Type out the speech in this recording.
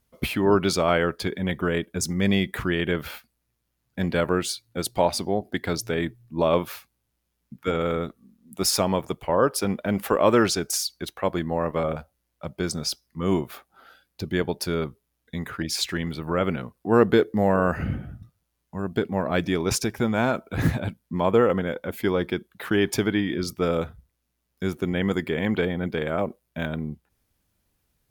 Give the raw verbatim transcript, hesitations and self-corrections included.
pure desire to integrate as many creative endeavors as possible because they love the the sum of the parts, and and for others it's it's probably more of a a business move to be able to increase streams of revenue. We're a bit more we're a bit more idealistic than that at Mother. I mean, I, I feel like it creativity is the is the name of the game day in and day out, and